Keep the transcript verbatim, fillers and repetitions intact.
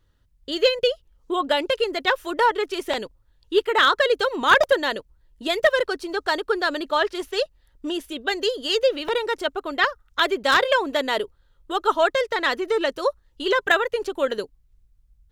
ఇదేంటి, ఓ గంట కిందట ఫుడ్ ఆర్డర్ చేసాను, ఇక్కడ ఆకలితో మాడుతున్నాను. ఎంతవరకొచ్చిందో కనుక్కుందామని కాల్ చేస్తే, మీ సిబ్బంది ఏదీ వివరంగా చెప్పకుండా అది దారిలో ఉందన్నారు. ఒక హోటల్ తన అతిథులతో ఇలా ప్రవర్తించకూడదు.